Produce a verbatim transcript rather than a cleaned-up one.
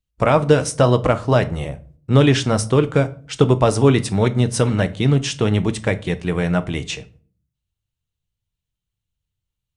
Правда, стало прохладнее, но лишь настолько, чтобы позволить модницам накинуть что-нибудь кокетливое на плечи.